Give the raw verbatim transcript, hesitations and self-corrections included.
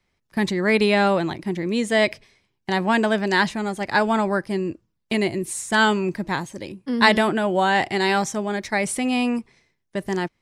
country radio and like country music. And I wanted to live in Nashville, and I was like, I want to work in, in it in some capacity. Mm-hmm. I don't know what. And I also want to try singing. But then I